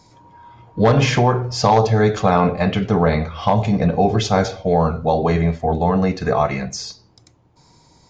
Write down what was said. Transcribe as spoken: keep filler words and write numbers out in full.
One short, solitary clown entered the ring, honking an oversized horn while waving forlornly to the audience.